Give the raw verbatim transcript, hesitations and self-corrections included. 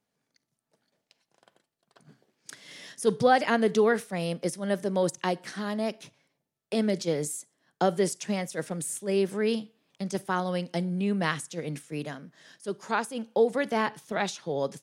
So blood on the door frame is one of the most iconic images of this transfer from slavery into following a new master in freedom. So crossing over that threshold